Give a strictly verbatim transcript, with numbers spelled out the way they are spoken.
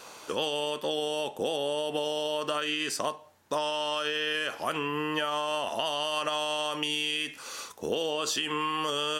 上等弘法大サッタエハンニャアラミコシンム